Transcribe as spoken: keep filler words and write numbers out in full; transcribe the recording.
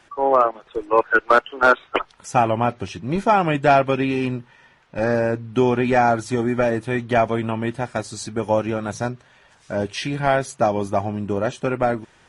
و رحمت الله خدمتتون هستم. سلامت باشید. میفرمایید درباره این دوره ارزیابی و اعطای گواهینامه تخصصی به قاریان اصلا چی هست؟ دوازدهمین دورش داره برگزار